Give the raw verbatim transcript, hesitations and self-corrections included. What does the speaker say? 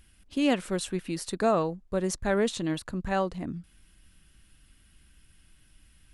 He at first refused to go, but his parishioners compelled him.